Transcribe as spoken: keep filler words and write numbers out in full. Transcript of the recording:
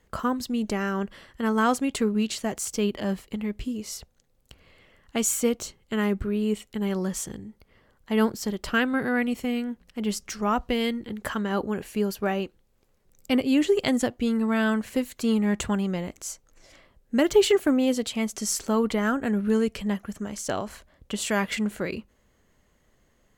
calms me down, and allows me to reach that state of inner peace. I sit and I breathe and I listen. I don't set a timer or anything. I just drop in and come out when it feels right. And it usually ends up being around fifteen or twenty minutes. Meditation for me is a chance to slow down and really connect with myself, distraction-free.